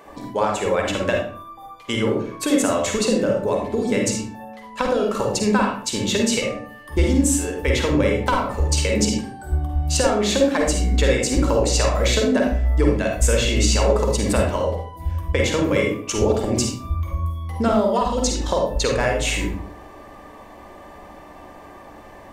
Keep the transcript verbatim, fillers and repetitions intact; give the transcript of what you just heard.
挖掘完成的。比如最早出现的广都盐井，它的口径大、井深浅，也因此被称为大口浅井。像深海井这类井口小而深的，用的则是小口径钻头，被称为卓筒井。那挖好井后就该取